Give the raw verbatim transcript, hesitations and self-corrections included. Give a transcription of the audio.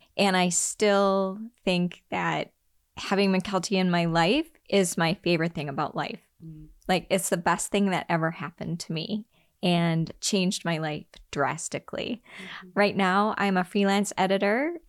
And I still think that having Mykelti in my life is my favorite thing about life. Mm. Like, it's the best thing that ever happened to me and changed my life drastically. Mm-hmm. Right now, I'm a freelance editor